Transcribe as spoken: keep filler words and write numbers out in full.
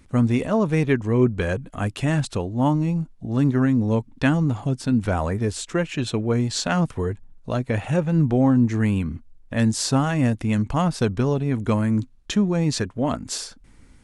From the elevated roadbed, I cast a longing, lingering look down the Hudson Valley that stretches away southward like a heaven-born dream, and sigh at the impossibility of going two ways at once.